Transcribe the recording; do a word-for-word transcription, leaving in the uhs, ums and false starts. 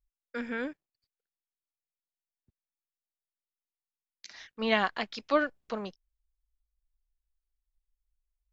Ujú. Mira, aquí por, por mi